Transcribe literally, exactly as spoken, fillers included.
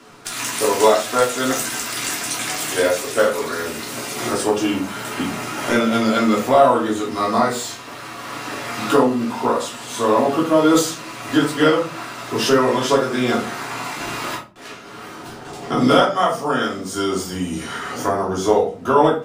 So black pepper in it? Yeah, it's the pepper, man. That's what you, you and, and, and the flour gives it a nice golden crust. So I'm gonna cook all this, get it together. We'll show you what it looks like at the end. And that, my friends, is the final result. Garlic